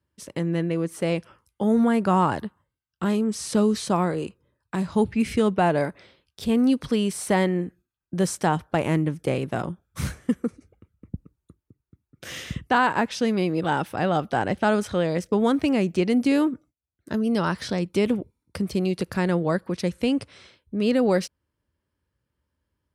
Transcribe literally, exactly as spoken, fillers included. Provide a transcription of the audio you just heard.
And then they would say, oh my God, I am so sorry. I hope you feel better. Can you please send the stuff by end of day though? That actually made me laugh. I loved that. I thought it was hilarious. But one thing I didn't do, I mean, no, actually I did continue to kind of work, which I think made it worse.